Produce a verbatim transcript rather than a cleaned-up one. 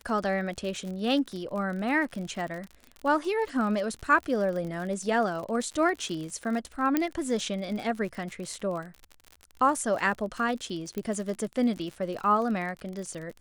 called our imitation Yankee or American cheddar, while here at home it was popularly known as yellow or store cheese from its prominent position in every country store. Also apple pie cheese because of its affinity for the all-American dessert.